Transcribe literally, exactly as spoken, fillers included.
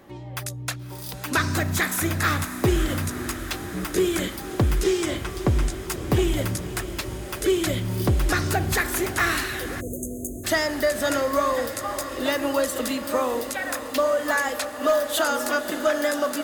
Michael Jackson, I beat it, beat it, beat it, beat it, beat it. Michael Jackson, I. Ten days in a row, eleven ways to be pro. More life, more trust, my people never be